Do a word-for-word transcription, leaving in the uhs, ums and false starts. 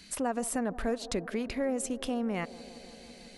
Slavison approached to greet her as he came in.